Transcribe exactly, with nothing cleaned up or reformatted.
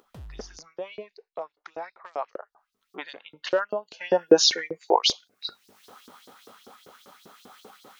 This is made of black rubber with an internal canvas reinforcement.